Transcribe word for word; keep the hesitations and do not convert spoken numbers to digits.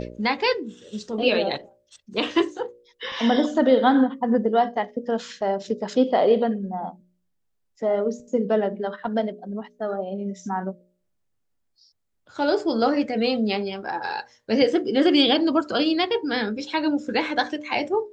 نكد مش طبيعي ايوه، يعني. هما لسه بيغنوا لحد دلوقتي على فكرة في في كافيه تقريبا في وسط البلد، لو حابة نبقى نروح سوا يعني نسمع له. خلاص والله تمام يعني ابقى، بس لازم لازم يغنوا برضه اي نكد، ما مفيش حاجه مفرحه دخلت حياتهم.